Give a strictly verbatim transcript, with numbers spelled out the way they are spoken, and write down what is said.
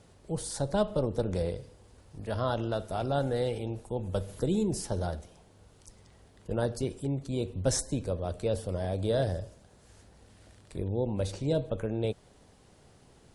उस सतह पर उतर गए जहां अल्लाह ताला ने इनको बदतरीन सज़ा दी। चुनांचे इनकी एक बस्ती का वाक़या सुनाया गया है कि वो मछलियां पकड़ने